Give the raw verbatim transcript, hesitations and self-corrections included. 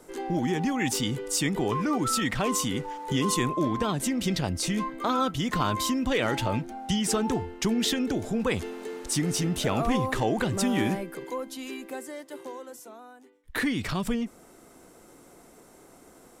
五月六日起，全国陆续开启，严选五大精品产区，阿拉比卡拼配而成，低酸度、中深度烘焙，精心调配，口感均匀。K 咖啡。